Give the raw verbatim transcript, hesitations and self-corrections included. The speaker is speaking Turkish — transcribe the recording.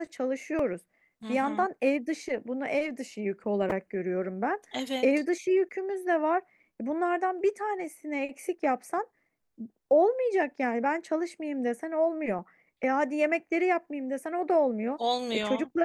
çalışıyoruz. Hı Bir hı. yandan ev dışı, bunu ev dışı yükü olarak görüyorum ben. Evet. Ev dışı yükümüz de var. Bunlardan bir tanesini eksik yapsan olmayacak yani. Ben çalışmayayım desen olmuyor. E hadi yemekleri yapmayayım desen o da olmuyor. E Olmuyor. çocuklar